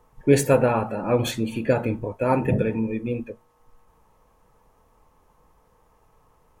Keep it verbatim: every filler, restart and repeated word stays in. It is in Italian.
Questa data ha un significato importante per il movimento